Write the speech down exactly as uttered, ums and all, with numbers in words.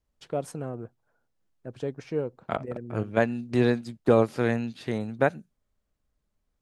çıkarsın abi. Yapacak bir şey yok A- derim ben. Ben birazcık Galatasaray'ın şeyini ben